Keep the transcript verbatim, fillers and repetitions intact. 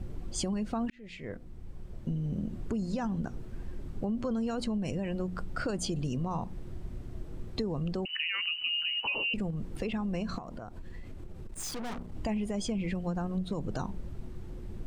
行为方式是嗯不一样的。我们不能要求每个人都客气礼貌，对我们都一种非常美好的期望，但是在现实生活当中做不到。